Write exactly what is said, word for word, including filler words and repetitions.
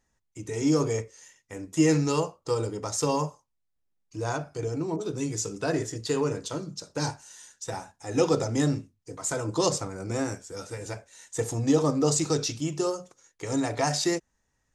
Y te digo que entiendo todo lo que pasó, la, pero en un momento tenés que soltar y decir, che, bueno, chabón, ya está. O sea, al loco también le pasaron cosas, ¿me entendés? O sea, o sea, se fundió con dos hijos chiquitos, quedó en la calle